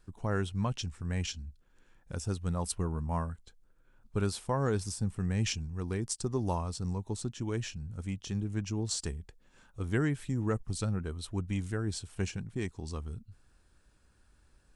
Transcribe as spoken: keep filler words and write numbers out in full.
requires much information, as has been elsewhere remarked, but as far as this information relates to the laws and local situation of each individual state, a very few representatives would be very sufficient vehicles of it.